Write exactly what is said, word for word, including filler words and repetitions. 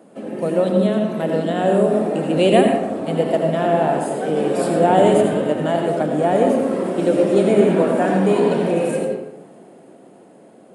Colonia, Maldonado y Rivera, en determinadas eh, ciudades, en determinadas localidades, y lo que tiene de importante es que